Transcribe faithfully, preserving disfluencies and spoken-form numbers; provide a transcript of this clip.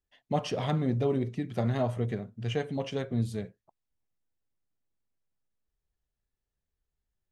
ماتش اهم من الدوري بكتير بتاع نهائي افريقيا ده. انت شايف الماتش ده هيكون ازاي؟